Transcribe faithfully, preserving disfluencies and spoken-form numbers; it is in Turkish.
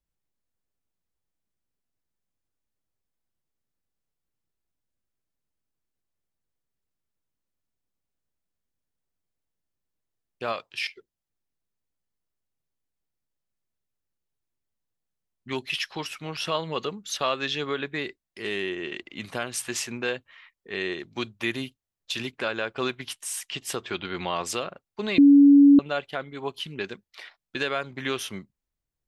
Ya şu, yok hiç kurs murs almadım. Sadece böyle bir e, internet sitesinde e, bu dericilikle alakalı bir kit, kit satıyordu bir mağaza. Bu ne derken bir bakayım dedim. Bir de ben biliyorsun